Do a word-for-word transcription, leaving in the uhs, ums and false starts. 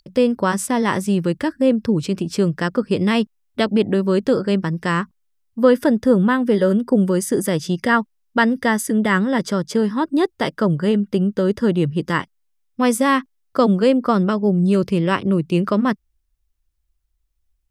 tên quá xa lạ gì với các game thủ trên thị trường cá cược hiện nay, đặc biệt đối với tựa game bắn cá. Với phần thưởng mang về lớn cùng với sự giải trí cao, bắn cá xứng đáng là trò chơi hot nhất tại cổng game tính tới thời điểm hiện tại. Ngoài ra, cổng game còn bao gồm nhiều thể loại nổi tiếng có mặt